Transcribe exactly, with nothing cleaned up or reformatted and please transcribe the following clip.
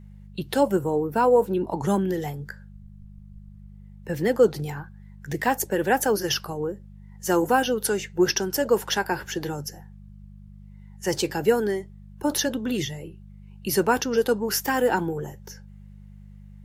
i to wywoływało w nim ogromny lęk. Pewnego dnia, gdy Kacper wracał ze szkoły, zauważył coś błyszczącego w krzakach przy drodze. Zaciekawiony, podszedł bliżej i zobaczył, że to był stary amulet.